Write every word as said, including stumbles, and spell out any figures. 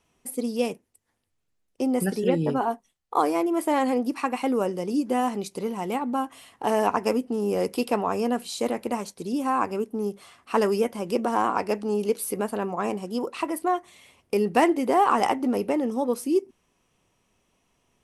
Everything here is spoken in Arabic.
نثريات. ايه النثريات ده نثريات. بقى؟ اه يعني مثلا هنجيب حاجة حلوة لدليدة، هنشتري لها لعبة. آه عجبتني كيكة معينة في الشارع كده هشتريها، عجبتني حلويات هجيبها، عجبني لبس مثلا معين هجيبه. حاجة اسمها البند ده، على قد ما يبان ان هو بسيط